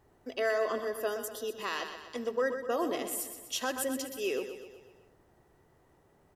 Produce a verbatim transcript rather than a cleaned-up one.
An arrow on her phone's keypad, and the word bonus chugs into view.